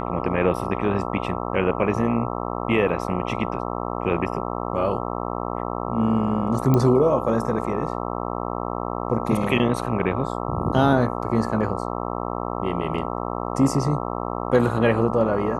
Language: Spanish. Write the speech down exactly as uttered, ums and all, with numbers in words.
como temerosos de que los espichen. La verdad parecen piedras, son muy chiquitos. ¿Tú lo has visto? Wow. Mm, no estoy muy seguro a cuáles te refieres. Porque... Los pequeños cangrejos. Ah, pequeños cangrejos. Bien, bien, bien. Sí, sí, sí. Pero los cangrejos de toda la vida.